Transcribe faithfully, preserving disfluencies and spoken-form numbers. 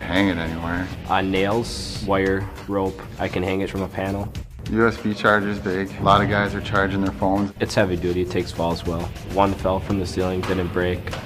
Hang it anywhere. On nails, wire, rope. I can hang it from a panel. U S B charger's big. A lot of guys are charging their phones. It's heavy duty, it takes falls well. One fell from the ceiling, didn't break.